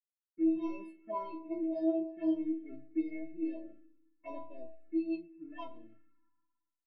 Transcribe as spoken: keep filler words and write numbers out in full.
The highest point in Yellowstone is Bear Hill at above sea level.